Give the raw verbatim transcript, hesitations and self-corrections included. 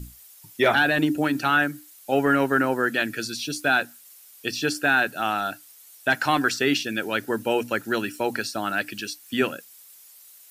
yeah. at any point in time over and over and over again. Cause it's just that, it's just that, uh, that conversation that like, we're both like really focused on. I could just feel it.